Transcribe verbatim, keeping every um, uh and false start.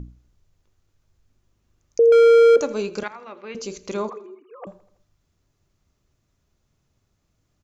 этого играла в этих трех